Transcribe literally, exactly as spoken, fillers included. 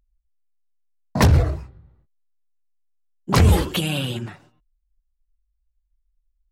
New game.